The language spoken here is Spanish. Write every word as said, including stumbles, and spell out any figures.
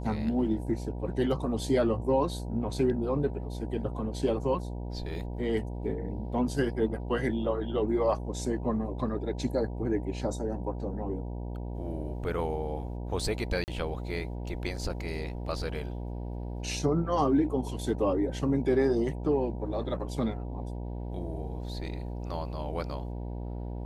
Está okay. muy difícil, porque él los conocía a los dos, no sé bien de dónde, pero sé que los conocía a los dos. Sí. Este, entonces después él lo, él lo vio a José con, con otra chica después de que ya se habían puesto de novio. Uh, pero José, ¿qué te ha dicho a vos? ¿Qué, qué piensa que va a ser él? Yo no hablé con José todavía, yo me enteré de esto por la otra persona nada más. Uh, sí, no, no, bueno,